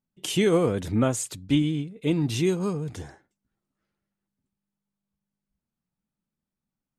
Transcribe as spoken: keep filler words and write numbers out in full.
Cured must be endured.